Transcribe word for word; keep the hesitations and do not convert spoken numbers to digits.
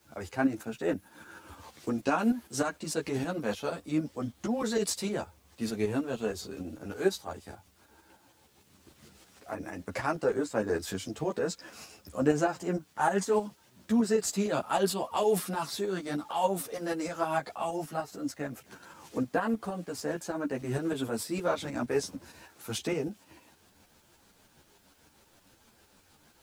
Aber ich kann ihn verstehen. Und dann sagt dieser Gehirnwäscher ihm, und du sitzt hier. Dieser Gehirnwäscher ist ein, ein Österreicher. Ein, ein bekannter Österreicher, der inzwischen tot ist. Und er sagt ihm, also, du sitzt hier, also auf nach Syrien, auf in den Irak, auf, lasst uns kämpfen. Und dann kommt das Seltsame der Gehirnwäsche, was Sie wahrscheinlich am besten verstehen.